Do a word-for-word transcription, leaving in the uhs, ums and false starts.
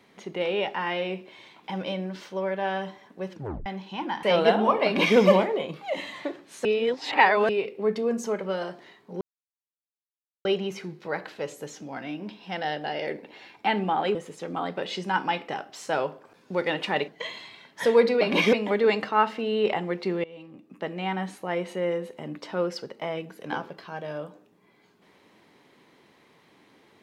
Today I am in Florida with my friend Hannah. Say Hello. Good morning. Good morning. So we, we're doing sort of a ladies who breakfast this morning. Hannah and I are, and Molly, my sister Molly, but she's not mic'd up, so we're gonna try to. So we're doing we're doing coffee and we're doing banana slices and toast with eggs and avocado.